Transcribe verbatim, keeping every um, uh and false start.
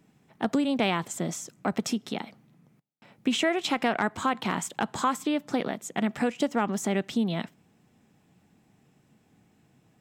a bleeding diathesis, or petechiae. Be sure to check out our podcast, A Paucity of Platelets, An Approach to Thrombocytopenia.